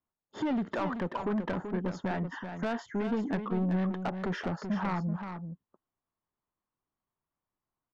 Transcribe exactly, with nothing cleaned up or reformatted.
Hier liegt auch der Grund dafür, dass wir ein First Reading Agreement abgeschlossen haben.